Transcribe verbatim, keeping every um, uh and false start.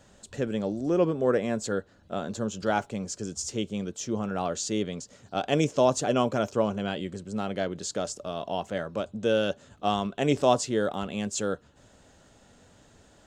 It's pivoting a little bit more to Answer uh, in terms of DraftKings because it's taking the two hundred dollars savings. Uh, any thoughts? I know I'm kind of throwing him at you because he's not a guy we discussed uh, off air, but the um, any thoughts here on Answer?